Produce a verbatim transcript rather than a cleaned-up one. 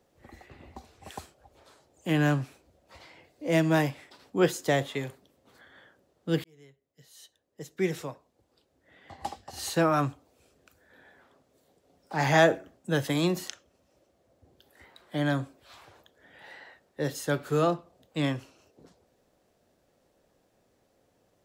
And um, and my wish statue. Look at it. It's it's beautiful. So um, I had the things, and um, it's so cool, and